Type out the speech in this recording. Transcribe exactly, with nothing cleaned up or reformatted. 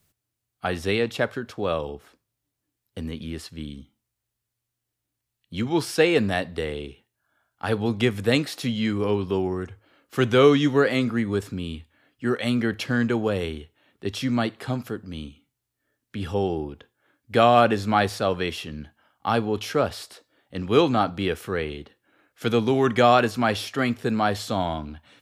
Isaiah chapter twelve in the E S V. You will say in that day, I will give thanks to you, O Lord, for though you were angry with me, your anger turned away, that you might comfort me. Behold, God is my salvation. I will trust and will not be afraid. For the Lord God is my strength and my song.